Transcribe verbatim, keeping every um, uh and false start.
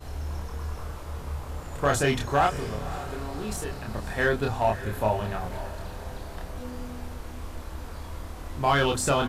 Press A to grab the rope, then release it and prepare the hop before falling out. Mario looks so